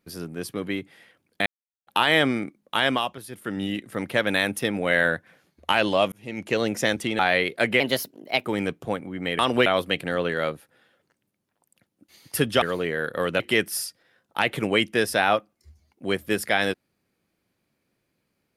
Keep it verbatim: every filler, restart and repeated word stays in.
This is in this movie, and I am I am opposite from you, from Kevin and Tim, where I love him killing Santino. I again just echoing the point we made on Wick I was making earlier of to John earlier, or that it's I can wait this out with this guy.